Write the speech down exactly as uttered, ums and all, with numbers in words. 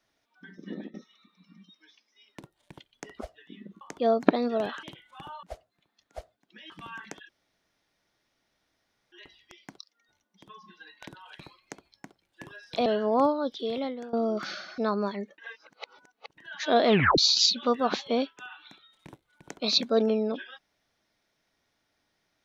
Io prendo. Et oh, ok, là, le normal. C'est pas parfait, mais c'est pas nul non.